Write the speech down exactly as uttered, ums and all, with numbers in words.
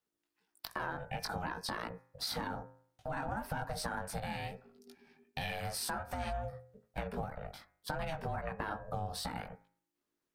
Um, it's cold outside. So, what I want to focus on today is something important. Something important about goal setting.